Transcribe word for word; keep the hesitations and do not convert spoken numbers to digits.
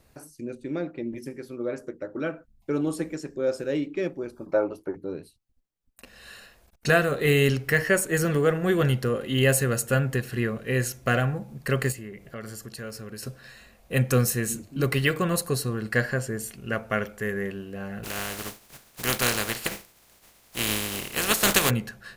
si no estoy mal, que me dicen que es un lugar espectacular, pero no sé qué se puede hacer ahí. ¿Qué me puedes contar al respecto de eso? Claro, el Cajas es un lugar muy bonito y hace bastante frío. Es páramo, creo que sí, habrás escuchado sobre eso. Entonces, lo que yo conozco sobre el Cajas es la parte de la, la gru- Gruta de la Virgen y es bastante bonito.